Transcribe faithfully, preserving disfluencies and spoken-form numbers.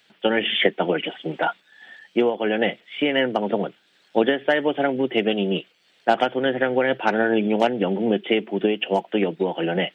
선을 실시했다고 밝혔습니다. 이와 관련해 씨엔엔 방송은 어제 사이버사령부 대변인이 나가토네 사령관의 발언을 인용한 영국 매체의 보도의 정확도 여부와 관련해